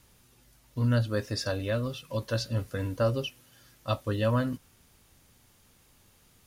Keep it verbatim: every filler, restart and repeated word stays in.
Unas veces aliados, otras enfrentados, apoyaban